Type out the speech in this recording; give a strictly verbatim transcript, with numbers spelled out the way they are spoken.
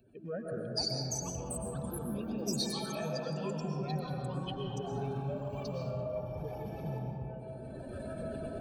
Records.